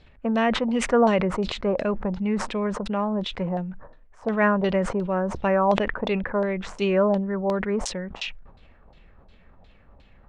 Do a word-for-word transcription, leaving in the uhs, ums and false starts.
Imagine his delight as each day opened new stores of knowledge to him, surrounded as he was by all that could encourage zeal and reward research.